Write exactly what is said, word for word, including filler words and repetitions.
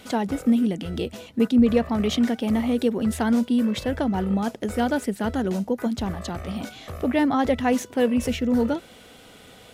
Charges नहीं लगेंगे। Wikimedia foundation का कहना है कि वो इंसानों की मुश्तरका मालूमात ज़्यादा से ज़्यादा लोगों को पहुंचाना चाहते हैं। प्रोग्राम आज अट्ठाईस फरवरी से शुरू होगा।